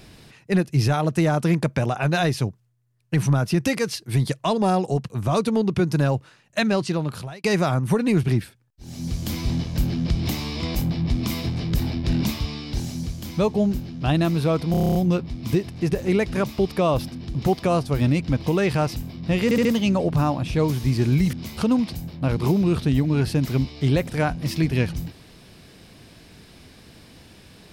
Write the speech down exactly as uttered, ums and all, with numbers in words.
in het Isale Theater in Capelle aan de IJssel. Informatie en tickets vind je allemaal op woutermonde punt n l en meld je dan ook gelijk even aan voor de nieuwsbrief. Welkom, mijn naam is Wouter Monde. Dit is de Elektra Podcast. Een podcast waarin ik met collega's herinneringen ophaal aan shows die ze lief, genoemd naar het roemruchte jongerencentrum Elektra in Sliedrecht.